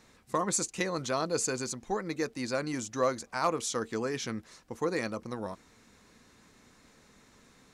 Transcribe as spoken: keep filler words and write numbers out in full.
Pharmacist Kaylin Jonda says it's important to get these unused drugs out of circulation before they end up in the wrong